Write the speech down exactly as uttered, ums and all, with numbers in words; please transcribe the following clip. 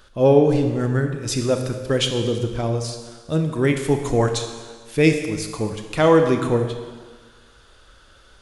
Oh, he murmured as he left the threshold of the palace, ungrateful court, faithless court, cowardly court.